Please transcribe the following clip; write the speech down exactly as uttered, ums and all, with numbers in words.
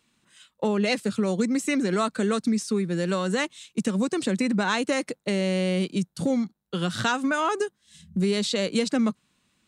או להפך, להוריד מיסים, זה לא הקלות מיסוי וזה לא זה. התערבות ממשלתית בהייטק אה, היא תחום רחב מאוד, ויש יש לה